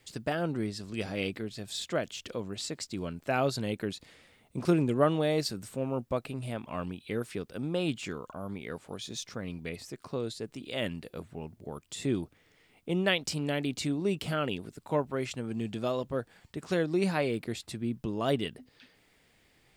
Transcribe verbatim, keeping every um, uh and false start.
The boundaries of Lehigh Acres have stretched over sixty-one thousand acres, including the runways of the former Buckingham Army Airfield, a major Army Air Forces training base that closed at the end of World War Two. In nineteen ninety-two, Lee County, with the corporation of a new developer, declared Lehigh Acres to be blighted.